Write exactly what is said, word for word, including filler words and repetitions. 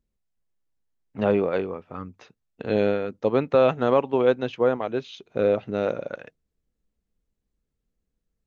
ايوه ايوه فهمت. آه طب انت، احنا برضو بعدنا شويه معلش. آه احنا